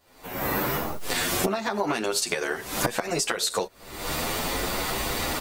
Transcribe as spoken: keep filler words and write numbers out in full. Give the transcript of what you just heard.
When I have all my notes together, I finally start sculpting.